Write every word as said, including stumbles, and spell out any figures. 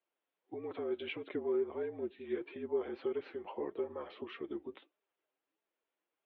او متوجه شد که واحدهای مدیریتی با حصار سیم خاردار محصور شده بود.